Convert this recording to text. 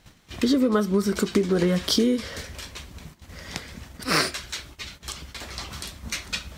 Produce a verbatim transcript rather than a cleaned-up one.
Deixa eu ver umas blusas que eu pendurei aqui.